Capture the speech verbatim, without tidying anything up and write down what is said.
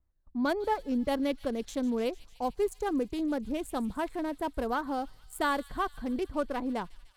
मंद इंटरनेट कनेक्शनमुळे ऑफिसच्या मीटिंगमध्ये संभाषणाचा प्रवाह सारखा खंडित होत राहिला.